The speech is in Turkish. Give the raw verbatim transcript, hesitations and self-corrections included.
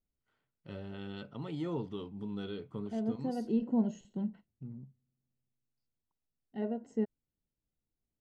Ee, ama iyi oldu bunları Evet evet, konuştuğumuz. iyi konuştun. Evet.